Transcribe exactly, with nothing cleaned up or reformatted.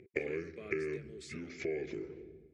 I am your father.